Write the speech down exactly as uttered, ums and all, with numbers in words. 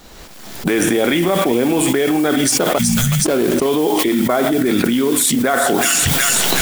Desde arriba podemos ver una vista panorámica de todo el valle del río Cidacos.